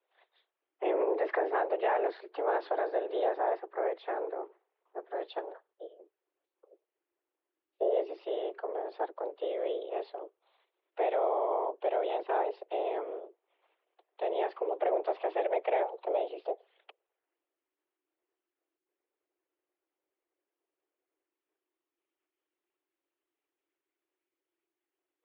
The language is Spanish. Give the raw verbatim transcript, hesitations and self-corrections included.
eh, descansando ya las últimas horas del día, ¿sabes? Aprovechando, aprovechando. Sí, sí, sí, conversar contigo y eso. Pero, pero bien, ¿sabes? Eh, tenías como preguntas que hacerme, creo, que me dijiste.